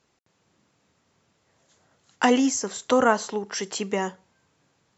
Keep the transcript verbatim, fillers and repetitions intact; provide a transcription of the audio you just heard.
алиса в сто раз лучше тебя